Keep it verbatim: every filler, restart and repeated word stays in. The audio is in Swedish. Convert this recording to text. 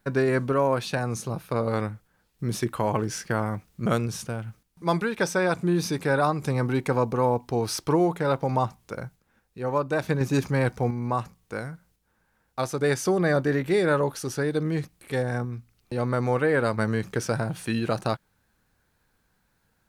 Det är bra känsla för musikaliska mönster. Man brukar säga att musiker antingen brukar vara bra på språk eller på matte. Jag var definitivt mer på matte. Alltså det är så när jag dirigerar också, så är det mycket, jag memorerar med mycket så här fyra takt.